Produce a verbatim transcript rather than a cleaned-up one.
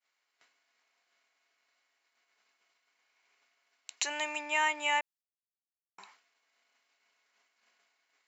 Ты на меня не обиделся?